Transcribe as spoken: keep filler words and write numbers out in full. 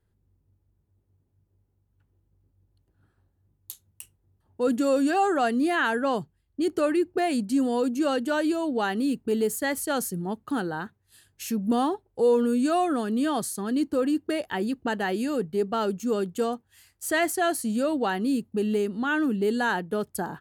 Òjò yóò rọ̀ ní àárọ̀ nítorí pé ìdíwọ̀n ojú-ọjọ́ yóò wà ní ìpele Celsius mọ́kànlá, ṣùgbọ́n oòrùn yóò ràn ní ọ̀sán nítorí pé àyípadà yóò dé bá ojú-ọjọ́. Celsius yóò wà ní ìpele márùnléláàádọ́ta.